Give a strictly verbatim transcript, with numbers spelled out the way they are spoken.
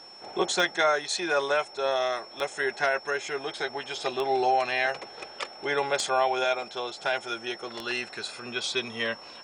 Looks like uh, you see that left uh, left rear tire pressure. Looks like we're just a little low on air. We don't mess around with that until it's time for the vehicle to leave, because from just sitting here